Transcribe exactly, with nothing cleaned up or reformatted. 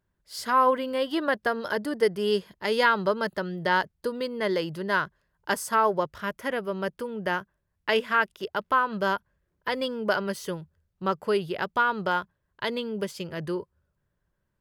ꯁꯥꯎꯔꯤꯉꯩꯒꯤ ꯃꯇꯝ ꯑꯗꯨꯗꯗꯤ ꯑꯌꯥꯝꯕ ꯃꯇꯝꯗ ꯇꯨꯃꯤꯟꯅ ꯂꯩꯗꯨꯅ ꯑꯁꯥꯎꯕ ꯐꯥꯊꯔꯕ ꯃꯇꯨꯡꯗ ꯑꯩꯍꯥꯛꯀꯤ ꯑꯄꯥꯝꯕ ꯑꯅꯤꯡꯕ ꯑꯃꯁꯨꯡ ꯃꯈꯣꯏꯒꯤ ꯑꯄꯥꯝꯕ ꯑꯅꯤꯡꯕꯁꯤꯡ ꯑꯗꯨ